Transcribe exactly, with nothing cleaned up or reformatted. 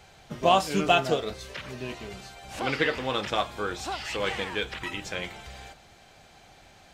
Boss to battle. Ridiculous. I'm gonna pick up the one on top first, so I can get the E-Tank.